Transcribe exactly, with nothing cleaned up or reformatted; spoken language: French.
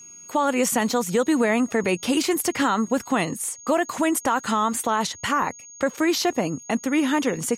Quality essentials you'll be wearing for vacations to come with Quince. Go to quince.com slash pack for free shipping and three sixty-five